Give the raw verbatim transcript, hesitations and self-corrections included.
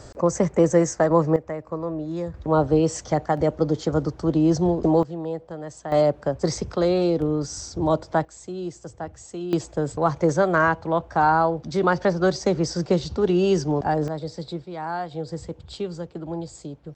Com certeza isso vai movimentar a economia, uma vez que a cadeia produtiva do turismo movimenta nessa época tricicleiros, mototaxistas, taxistas, o artesanato local, demais prestadores de serviços, guias de turismo, as agências de viagem, os receptivos aqui do município.